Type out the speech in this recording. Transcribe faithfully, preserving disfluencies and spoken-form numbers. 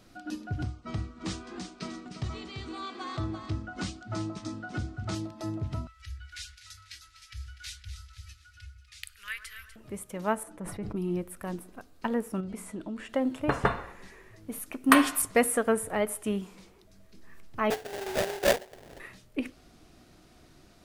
Wisst ihr was? Das wird mir jetzt ganz alles so ein bisschen umständlich. Es gibt nichts Besseres als die Ei.